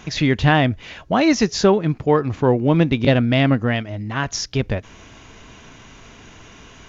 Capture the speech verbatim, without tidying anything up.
Thanks for your time. Why is it so important for a woman to get a mammogram and not skip it?